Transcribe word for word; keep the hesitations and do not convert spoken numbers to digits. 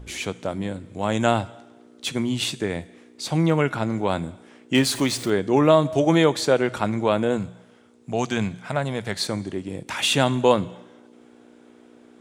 주셨다면 Why not? 지금 이 시대에 성령을 간구하는 예수 그리스도의 놀라운 복음의 역사를 간구하는 모든 하나님의 백성들에게 다시 한번